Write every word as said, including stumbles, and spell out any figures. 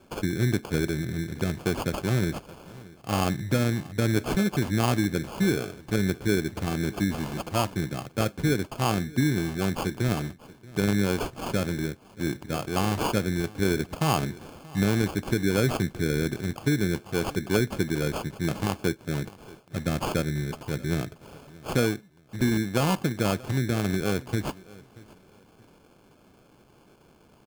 to indicate in, in against expectations, um, then, then the church is not even here during the period of time that Jesus is talking about. That period of time being, once again, during those seven years, that last seven-year period of time, known as the tribulation period, including, of course, the Great Tribulation from the halfway point about seven years to the end. So, the wrath of God coming down on the earth takes